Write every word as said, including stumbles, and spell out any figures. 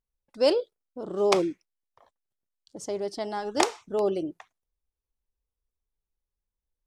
it will roll. The side vachana agudhu rolling.